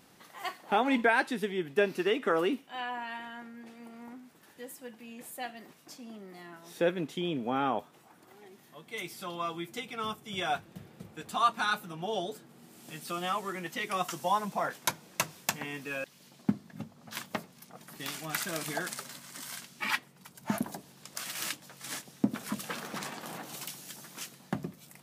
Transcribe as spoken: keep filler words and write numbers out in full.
How many batches have you done today, Carly? Um, this would be seventeen now. seventeen, wow. Okay, so uh, we've taken off the, uh, the top half of the mold, and so now we're going to take off the bottom part. And, uh, okay, watch out here.